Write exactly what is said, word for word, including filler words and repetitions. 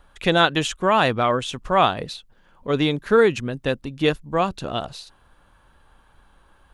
cannot describe our surprise or the encouragement that the gift brought to us.